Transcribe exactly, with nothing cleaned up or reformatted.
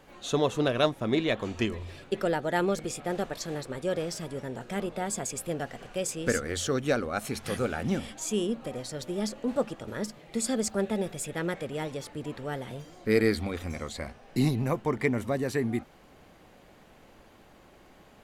Somos una gran familia contigo. Y colaboramos visitando a personas mayores, ayudando a Cáritas, asistiendo a catequesis. Pero eso ya lo haces todo el año. Sí, pero esos días un poquito más. Tú sabes cuánta necesidad material y espiritual hay. Eres muy generosa. Y no porque nos vayas a invitar.